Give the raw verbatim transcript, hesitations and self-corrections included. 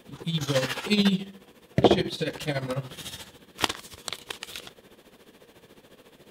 Evo E chipset camera.